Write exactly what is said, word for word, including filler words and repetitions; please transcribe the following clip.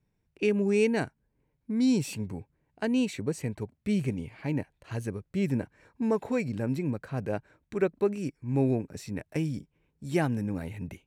ꯑꯦꯝꯋꯦꯅ ꯃꯤꯁꯤꯡꯕꯨ ꯑꯅꯤꯁꯨꯕ ꯁꯦꯟꯊꯣꯛ ꯄꯤꯒꯅꯤ ꯍꯥꯏꯅ ꯊꯥꯖꯕ ꯄꯤꯗꯨꯅ ꯃꯈꯣꯏꯒꯤ ꯂꯝꯖꯤꯡ-ꯃꯈꯥꯗ ꯄꯨꯔꯛꯄꯒꯤ ꯃꯋꯣꯡ ꯑꯁꯤꯅ ꯑꯩ ꯌꯥꯝꯅ ꯅꯨꯡꯉꯥꯏꯍꯟꯗꯦ ꯫